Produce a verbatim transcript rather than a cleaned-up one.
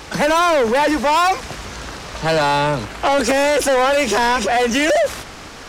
Hello, where are you from? Thailand. Okay, Sawadee Krap. And you?